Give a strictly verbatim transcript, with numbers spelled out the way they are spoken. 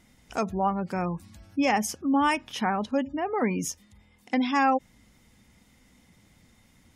Of long ago. Yes, my childhood memories. And how